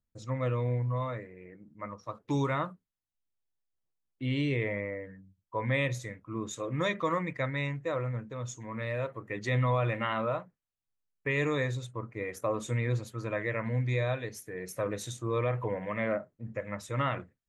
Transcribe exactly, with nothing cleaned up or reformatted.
Pues número uno, eh, manufactura y eh, comercio incluso. No económicamente, hablando del tema de su moneda, porque el yen no vale nada, pero eso es porque Estados Unidos, después de la Guerra Mundial, este, estableció su dólar como moneda internacional.